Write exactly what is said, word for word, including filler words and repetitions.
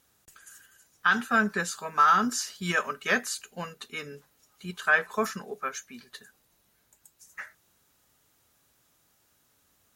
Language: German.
Anfang des Romans "Hier und Jetzt" und in "Die Dreigroschenoper" spielte.